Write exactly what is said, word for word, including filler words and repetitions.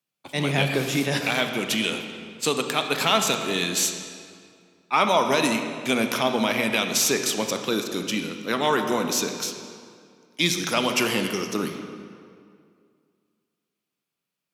And you have Gogeta. I have Gogeta. So the the concept is, I'm already going to combo my hand down to six once I play this Gogeta. Like, I'm already going to six. Easily, because I want your hand to go to three.